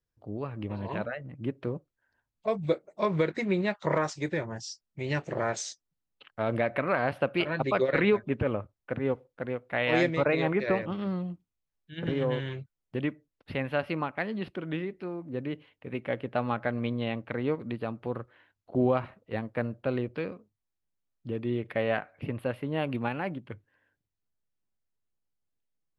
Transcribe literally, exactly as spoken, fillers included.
Kuah gimana Oh, caranya gitu. oh, be- oh berarti minyak keras gitu ya, Mas? Minyak keras. Eh, nggak keras tapi Karena apa digoreng kriuk kan? gitu loh, kriuk kriuk Oh kayak iya, mie gorengan kriuk ya, gitu. ya. Mm-mm, kriuk. Hmm. Jadi sensasi makannya justru di situ. Jadi ketika kita makan mie yang kriuk dicampur kuah yang kental itu, jadi kayak sensasinya gimana gitu.